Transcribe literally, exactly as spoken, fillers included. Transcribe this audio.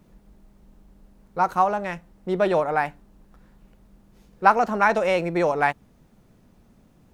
รักเขาแล้วไงมีประโยชน์อะไรรักแล้วทำร้ายตัวเองมีประโยชน์อะไร